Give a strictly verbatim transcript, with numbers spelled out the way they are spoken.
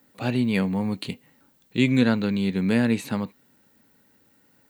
パリに赴き、イングランドにいるメアリー様